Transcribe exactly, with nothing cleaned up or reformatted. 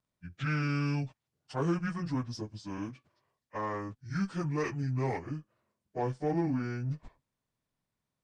you do. I hope you've enjoyed this episode, and you can let me know by following